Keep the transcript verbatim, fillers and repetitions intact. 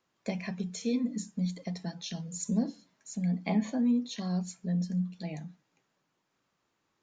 Der Kapitän ist nicht etwa John Smith, sondern Anthony Charles Linton Blair.